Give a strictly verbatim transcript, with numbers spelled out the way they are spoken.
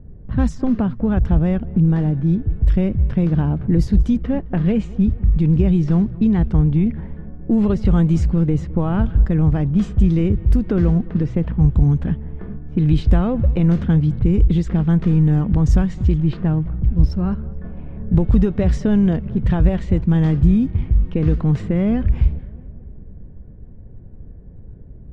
trace son parcours à travers une maladie très très grave. Le sous-titre « Récit d'une guérison inattendue » ouvre sur un discours d'espoir que l'on va distiller tout au long de cette rencontre. Sylvie Staub est notre invitée jusqu'à vingt et une heures. Bonsoir Sylvie Staub. Bonsoir. Beaucoup de personnes qui traversent cette maladie, qu'est le cancer,